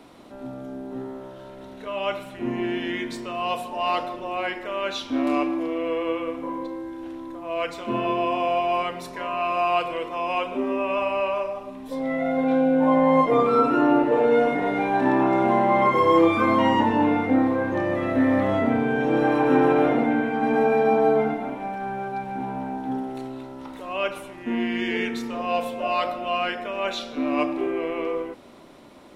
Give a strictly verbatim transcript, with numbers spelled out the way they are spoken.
God feeds the flock like a shepherd. God's arms gather the lambs. God feeds the flock like a shepherd.